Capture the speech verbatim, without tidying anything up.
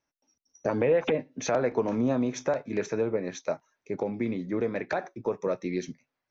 També defensa l'economia mixta i l'estat del benestar, que combini lliure mercat i corporativisme.